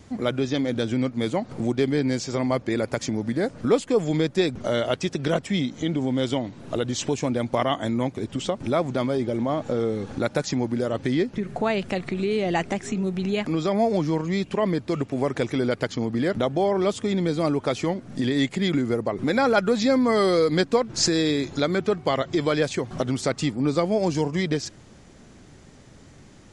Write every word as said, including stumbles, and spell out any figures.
La deuxième est dans une autre maison. Vous devez nécessairement payer la taxe immobilière. Lorsque vous mettez euh, à titre gratuit une de vos maisons à la disposition d'un parent, un oncle et tout ça, là vous avez également euh, la taxe immobilière à payer. Sur quoi est calculée la taxe immobilière? Nous avons aujourd'hui trois méthodes de pouvoir calculer la taxe immobilière. D'abord, lorsqu'une maison est en location, il est écrit le verbal. Maintenant, la deuxième euh, méthode, c'est la méthode par évaluation administrative. Nous avons aujourd'hui des